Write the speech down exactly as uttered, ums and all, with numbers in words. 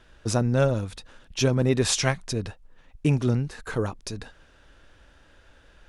was unnerved, Germany distracted, England corrupted.